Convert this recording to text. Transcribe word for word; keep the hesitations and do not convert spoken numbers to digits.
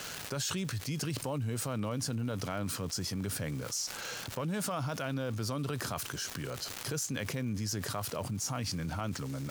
Das schrieb Dietrich Bonhoeffer neunzehnhundertdreiundvierzig im Gefängnis. Bonhoeffer hat eine besondere Kraft gespürt. Christen erkennen diese Kraft auch in Zeichen, in Handlungen.